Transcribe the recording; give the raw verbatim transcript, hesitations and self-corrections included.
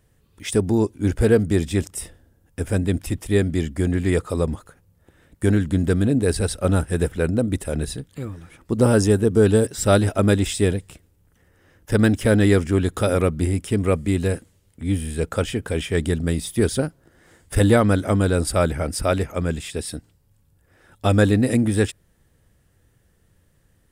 İşte bu ürperen bir cilt, efendim titreyen bir gönülü yakalamak. Gönül gündeminin de esas ana hedeflerinden bir tanesi. Eyvallah. Bu daha ziyade böyle salih amel işleyerek, femen kâne yercû likâe rabbihi, kim Rabbi ile yüz yüze karşı karşıya gelmeyi istiyorsa, felyamel amelen salihan, salih amel işlesin. Amelini en güzel